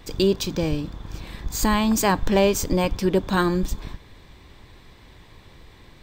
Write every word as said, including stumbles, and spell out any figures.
each day. Signs are placed next to the pumps